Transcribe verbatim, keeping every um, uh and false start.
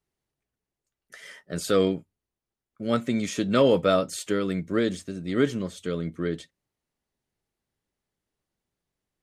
And so one thing you should know about Stirling Bridge, the, the original Stirling Bridge,